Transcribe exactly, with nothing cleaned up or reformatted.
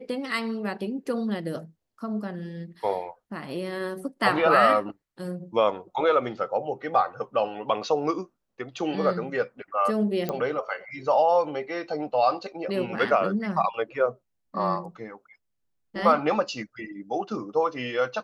tiếng Anh và tiếng Trung là được, không cần Ồ, phải ờ, phức có tạp nghĩa là quá. Ừ. vâng, có nghĩa là mình phải có một cái bản hợp đồng bằng song ngữ, tiếng Trung với cả Ừ. tiếng Việt, để mà Trung Việt trong đấy là phải ghi rõ mấy cái thanh toán trách nhiệm điều với khoản, cả đúng vi rồi. phạm này kia. À, Ừ. ok ok. Nhưng mà Đấy. nếu mà chỉ hủy mẫu thử thôi thì ờ, chắc